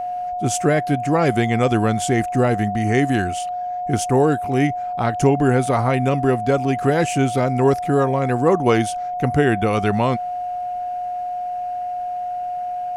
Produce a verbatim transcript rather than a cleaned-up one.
distracted driving, and other unsafe driving behaviors. Historically, October has a high number of deadly crashes on North Carolina roadways compared to other months.